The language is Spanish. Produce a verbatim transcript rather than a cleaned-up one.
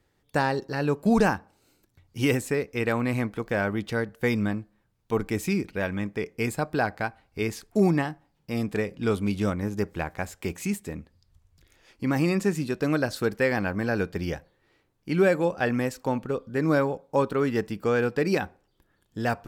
tal la locura. Y ese era un ejemplo que da Richard Feynman, porque sí, realmente esa placa es una entre los millones de placas que existen. Imagínense si yo tengo la suerte de ganarme la lotería y luego al mes compro de nuevo otro billetico de lotería. La